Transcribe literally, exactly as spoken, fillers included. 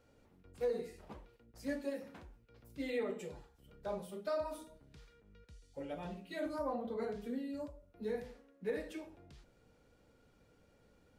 seis, siete y ocho. Soltamos, soltamos. Con la mano izquierda vamos a tocar el tobillo de derecho.